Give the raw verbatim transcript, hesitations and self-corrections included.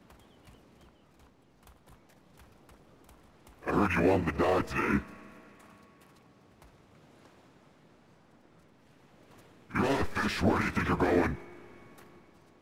I heard you wanted to die today. You ought to fish. Where do you think you're going?